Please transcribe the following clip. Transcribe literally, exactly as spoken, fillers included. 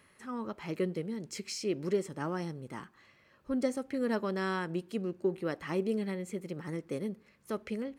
상어가 발견되면 즉시 물에서 나와야 합니다. 혼자 서핑을 하거나 미끼 물고기와 다이빙을 하는 새들이 많을 때는 서핑을